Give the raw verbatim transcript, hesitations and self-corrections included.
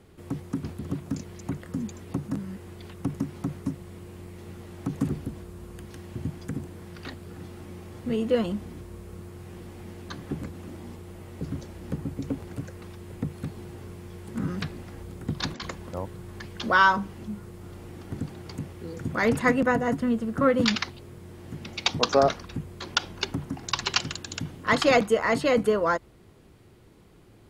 What are you doing? Mm. No. Wow. Why are you talking about that during the recording? What's up? Actually, I did. Actually, I did watch.